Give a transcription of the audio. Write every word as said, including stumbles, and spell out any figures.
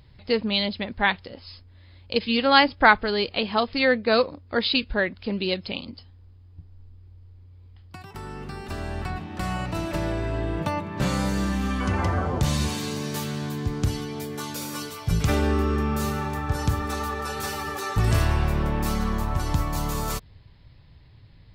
effective management practice. If utilized properly, a healthier goat or sheep herd can be obtained.